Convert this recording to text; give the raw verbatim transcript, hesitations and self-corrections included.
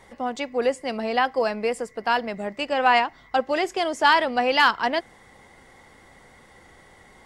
पहुंची पुलिस ने महिला को एमबीएस अस्पताल में भर्ती करवाया और पुलिस के अनुसार महिला अनंत